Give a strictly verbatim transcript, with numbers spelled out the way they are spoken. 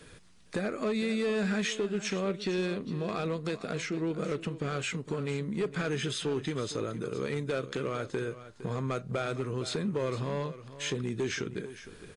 در آیه هشتاد و چهار که ما الان قطعش رو براتون پخش میکنیم یه پرش صوتی مثلا داره و این در قرائت محمد بدر حسین بارها شنیده شده.